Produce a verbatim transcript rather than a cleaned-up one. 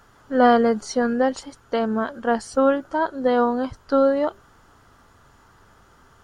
La elección del sistema resulta de un estudio